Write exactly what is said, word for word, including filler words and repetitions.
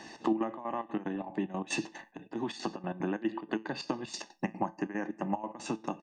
tuulekaera, kõrre ja abinõusid, et tõhustada nende leviku tõkestamist ning motiveerida maakasutajat